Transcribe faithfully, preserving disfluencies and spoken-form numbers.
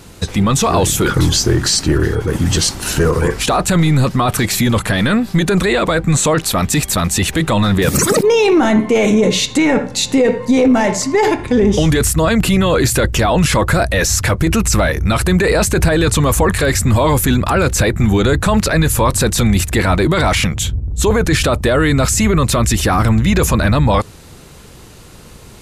die man so ausfüllt. Starttermin hat Matrix vier noch keinen. Mit den Dreharbeiten soll zwanzig zwanzig begonnen werden. Niemand, der hier stirbt, stirbt jemals wirklich. Und jetzt neu im Kino ist der Clown Schocker S Kapitel zwei. Nachdem der erste Teil ja zum erfolgreichsten Horrorfilm aller Zeiten wurde, kommt eine Fortsetzung nicht gerade überraschend. So wird die Stadt Derry nach siebenundzwanzig Jahren wieder von einer Mord